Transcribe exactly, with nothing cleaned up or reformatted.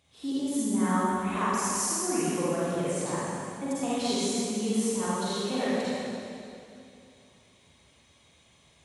He is now perhaps sorry for what he has done and anxious to re-establish a character.